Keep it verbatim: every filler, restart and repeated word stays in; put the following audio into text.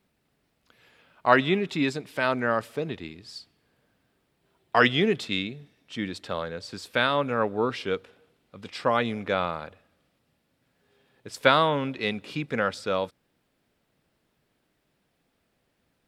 Our unity isn't found in our affinities. Our unity, Jude is telling us, is found in our worship of the triune God. It's found in keeping ourselves